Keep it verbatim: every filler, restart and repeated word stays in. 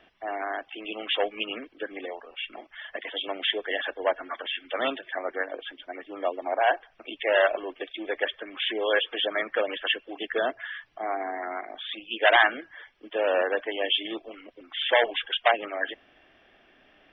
eh, tinguin un sou mínim de mil euros. No? Aquesta és una moció que ja s'ha aprovat en altres ajuntaments, em sembla que sense anar més lluny del de Malgrat, i que l'objectiu d'aquesta moció és precisament que l'administració pública eh, sigui garant de, de que hi hagi un, uns sous que es paguin a la gent